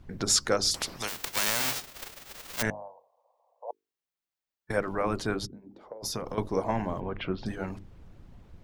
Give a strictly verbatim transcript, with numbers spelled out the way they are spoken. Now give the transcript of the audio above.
and discussed their plans. And we had relatives in Tulsa, Oklahoma, which was even